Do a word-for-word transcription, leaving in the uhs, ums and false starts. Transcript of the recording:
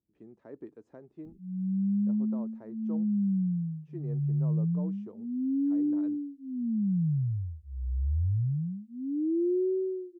评台北的餐厅，然后到台中，去年评到了高雄、台南。